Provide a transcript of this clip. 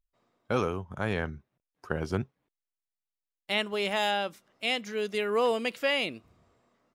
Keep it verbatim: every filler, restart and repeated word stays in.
Hello, I am present. And we have Andrew the Aroa McFain.